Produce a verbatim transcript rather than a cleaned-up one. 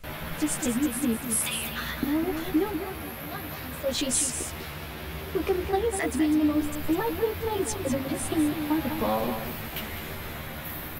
Just didn't see it. No, no. So she's... who complains as being the most likely place for the missing waterfall.